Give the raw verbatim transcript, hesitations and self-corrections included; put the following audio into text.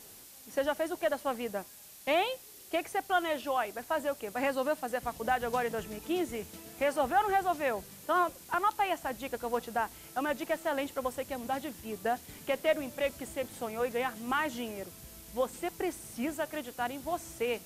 Você já fez o que da sua vida? Hein? O que, que você planejou aí? Vai fazer o quê? Vai resolver fazer a faculdade agora em dois mil e quinze? Resolveu ou não resolveu? Então, anota aí essa dica que eu vou te dar. É uma dica excelente para você que quer mudar de vida, quer ter um emprego que sempre sonhou e ganhar mais dinheiro. Você precisa acreditar em você.